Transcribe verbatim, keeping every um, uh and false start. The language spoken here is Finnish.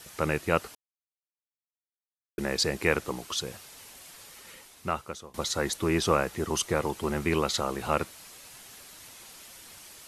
ottaneet jatkuneeseen kertomukseen. Nahkasohvassa istui isoäiti ruskearuutuinen villasaali hart.